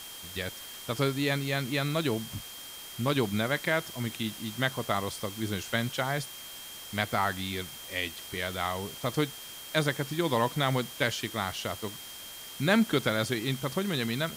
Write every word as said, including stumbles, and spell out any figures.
egyet. Tehát az ilyen, ilyen, ilyen nagyobb, nagyobb neveket, amik így, így meghatároztak bizonyos franchise-t, Metal Gear egy például. Tehát, hogy ezeket így odaraknám, hogy tessék, lássátok. Nem kötelező, én, tehát hogy mondjam, én nem,